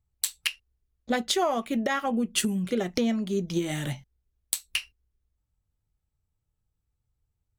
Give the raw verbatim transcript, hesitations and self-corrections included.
Laco ki dako gucung ki latingi idyere.